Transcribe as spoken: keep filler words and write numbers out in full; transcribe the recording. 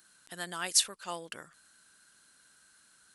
and the nights were colder.